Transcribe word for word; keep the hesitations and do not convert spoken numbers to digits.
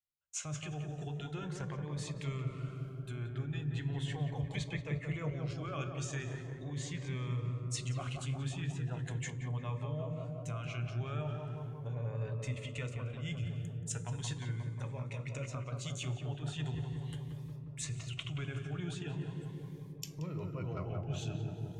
S'inscrire au concours de dunk, ça permet aussi de, de donner une dimension encore plus spectaculaire aux joueurs, et puis c'est aussi de, c'est du marketing aussi, c'est-à-dire que tu te mets en avant, tu es un jeune joueur, euh, tu es efficace dans la ligue, ça permet aussi d'avoir un capital sympathique qui augmente aussi, donc c'est tout bénéfice pour lui aussi. Hein. Ouais, donc, ouais, en plus,